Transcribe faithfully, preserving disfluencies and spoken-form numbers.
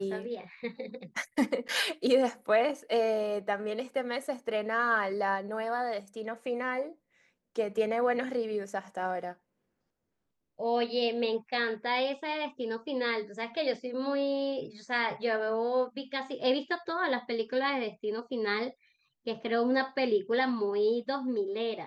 sabía. Y después eh, también este mes se estrena la nueva de Destino Final, que tiene buenos reviews hasta ahora. Oye, me encanta esa de Destino Final. Tú sabes que yo soy muy, o sea, yo veo, vi casi, he visto todas las películas de Destino Final, que es creo una película muy dos milera.